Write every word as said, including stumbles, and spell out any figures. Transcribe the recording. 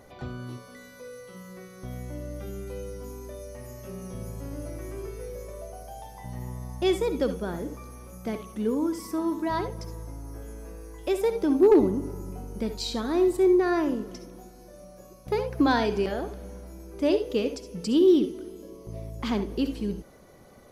Is it the bulb that glows so bright? Is it the moon that shines in night? Think, my dear, think it deep. And if you